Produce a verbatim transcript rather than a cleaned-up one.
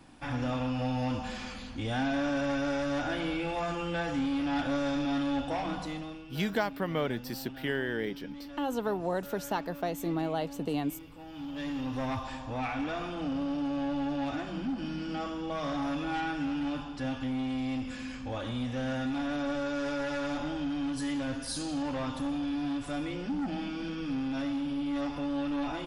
يحذرون يا أيها الذين آمنوا قاتلوا. You got promoted to superior agent. As a reward for sacrificing my life to the ends. وإذا ما أنزلت سورة فمنهم من يقول